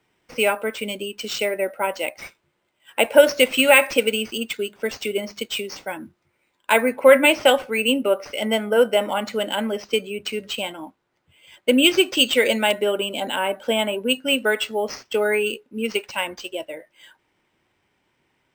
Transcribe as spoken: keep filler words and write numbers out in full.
the opportunity to share their projects. I post a few activities each week for students to choose from. I record myself reading books and then load them onto an unlisted YouTube channel. The music teacher in my building and I plan a weekly virtual story music time together.